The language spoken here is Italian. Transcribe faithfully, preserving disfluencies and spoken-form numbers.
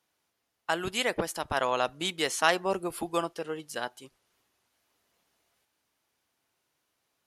All'udire questa parola, Bibi e Cyborg fuggono terrorizzati.